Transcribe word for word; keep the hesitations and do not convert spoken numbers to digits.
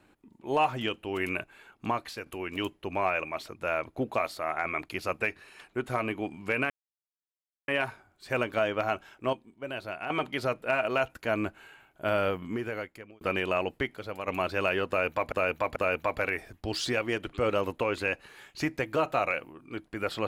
lahjotuin, maksetuin juttu maailmassa, tämä kuka saa M M-kisat. Nythän on niin kuin Venäjä, siellä kai vähän, no Venäjä saa M M-kisat, ä, lätkän, Öö, mitä kaikkea muuta niillä on ollut, pikkasen varmaan siellä jotain pap- tai, pap- tai paperipussia viety pöydältä toiseen. Sitten Qatar, nyt pitäisi olla